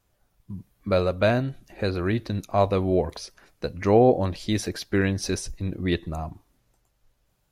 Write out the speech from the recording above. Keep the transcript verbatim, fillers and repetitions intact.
Balaban has written other works that draw on his experiences in Vietnam.